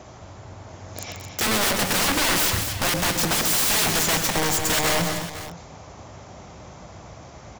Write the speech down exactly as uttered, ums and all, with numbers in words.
Ты меня выигрываешь? Пойду тебе все обязательно сделаю.